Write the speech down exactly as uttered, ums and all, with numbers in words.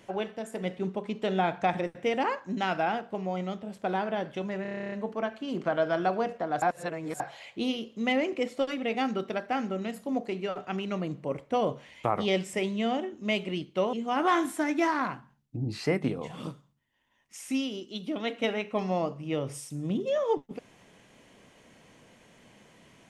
la vuelta se metió un poquito en la carretera, nada, como en otras palabras, yo me vengo por aquí para dar la vuelta a la y me ven que estoy bregando, tratando, no es como que yo, a mí no me importó. Claro. Y el señor me gritó, dijo, avanza ya. ¿En serio? Yo, sí, y yo me quedé como, Dios mío.